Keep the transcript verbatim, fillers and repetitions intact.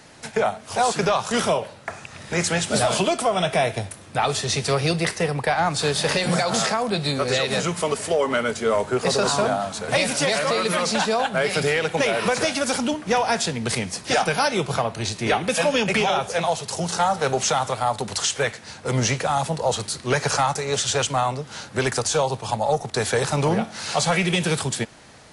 Ja, elke dag. Hugo. Niets mis met. Het is wel geluk waar we naar kijken. Nou, ze zitten wel heel dicht tegen elkaar aan. Ze, ze geven elkaar ook schouderduwen. Dat is op verzoek van de floor manager ook. Hugo, is dat, dat zo? Ja, even checken. Televisie zo? Nee, ik vind het heerlijk om nee, maar weet je wat we gaan doen? Jouw uitzending begint. Je ja. gaat een radioprogramma presenteren. Ja. Je bent gewoon weer een piraat. En als het goed gaat, we hebben op zaterdagavond op het gesprek een muziekavond. Als het lekker gaat de eerste zes maanden, wil ik datzelfde programma ook op tv gaan doen. Oh ja. Als Harry de Winter het goed vindt.